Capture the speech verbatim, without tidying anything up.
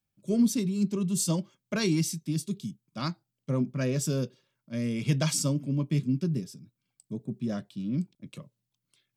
como seria a introdução para esse texto aqui, tá? Para essa é, redação com uma pergunta dessa, né? Vou copiar aqui, aqui, ó.